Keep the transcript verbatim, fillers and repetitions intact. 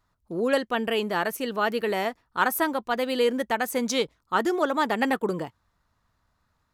ஊழல் பண்ற இந்த அரசியல்வாதிகள அரசாங்கப் பதவில இருந்து தடசெஞ்சு, அது மூலமா தண்டன குடுங்க.